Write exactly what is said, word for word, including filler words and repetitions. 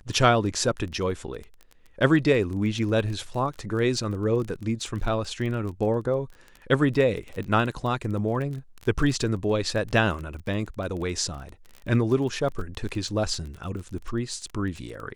The child accepted joyfully. Every day Luigi led his flock to graze on the road that leads from Palestrina to Borgo. Every day, at nine o'clock in the morning, the priest and the boy sat down on a bank by the wayside, and the little shepherd took his lesson out of the priest's breviary.